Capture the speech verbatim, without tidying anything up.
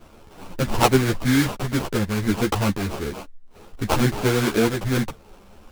and having refused to discover his accomplices, the police started everything